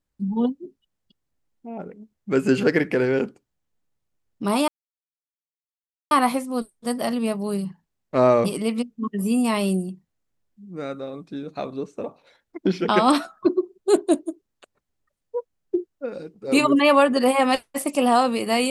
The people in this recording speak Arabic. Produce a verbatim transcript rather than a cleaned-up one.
بون. بس مش فاكر الكلمات. ما هي على حسب وداد قلب يا ابويا، اه. يقلب لك موازين يا عيني. لا ده انت حافظة الصراحة. مش فاكر. اه. آه، في طب بس. اغنيه برضو اللي هي ماسك الهوا بايديا.